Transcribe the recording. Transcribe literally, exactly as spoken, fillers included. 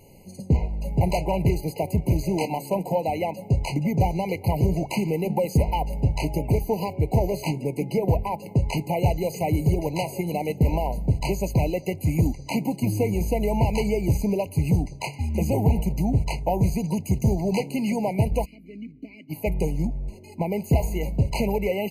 Underground days, we started prison with my song called I Am. The be bad, now me can who came and the boys say up. With a grateful heart, the chorus with me, the gear were up. We tired your side, you were not saying I made them out. This is my letter to you. People keep saying, send your mama here is similar to you. Is it wrong to do, or is it good to do? We're making you my mentor have any bad effect on you? My mentor here, can what the